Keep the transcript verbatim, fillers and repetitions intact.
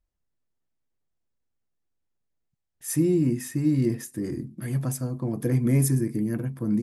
Sí, sí, este, había pasado como tres meses de que me han respondido.